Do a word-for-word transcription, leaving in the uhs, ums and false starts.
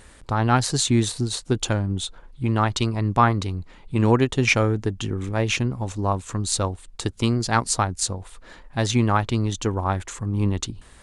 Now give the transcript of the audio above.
Dionysius uses the terms uniting and binding in order to show the derivation of love from self to things outside self, as uniting is derived from unity.